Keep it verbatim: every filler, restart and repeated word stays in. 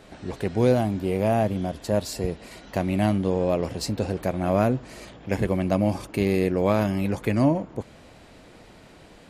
Los que puedan llegar y marcharse caminando a los recintos del carnaval, les recomendamos que lo hagan, y los que no, pues